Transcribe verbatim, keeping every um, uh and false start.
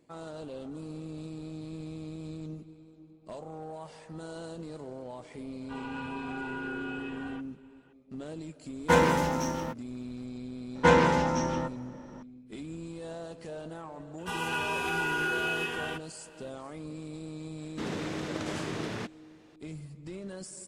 العالمين الرحمن الرحيم ملك يوم الدين إياك نعبد وإياك نستعين اهدنا